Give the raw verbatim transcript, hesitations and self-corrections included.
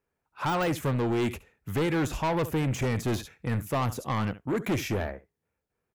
Highlights from the week, Vader's Hall of Fame chances and thoughts on Ricochet.